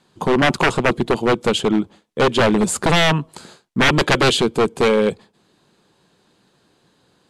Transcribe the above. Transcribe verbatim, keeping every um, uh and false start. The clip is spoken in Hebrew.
כמעט כל חברת פיתוח עובדת של אג'ייל וסקראם, מאוד מקדשת את